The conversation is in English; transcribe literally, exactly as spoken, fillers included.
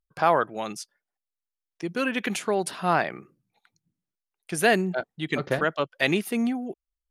powered ones, the ability to control time. 'Cause then Uh, you can okay. prep up anything you